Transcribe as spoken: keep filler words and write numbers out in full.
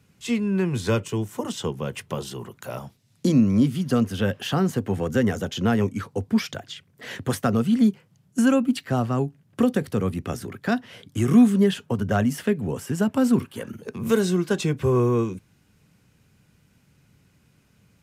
Innym zaczął forsować Pazurka. Inni, widząc, że szanse powodzenia zaczynają ich opuszczać, postanowili zrobić kawał protektorowi Pazurka i również oddali swe głosy za Pazurkiem. W rezultacie po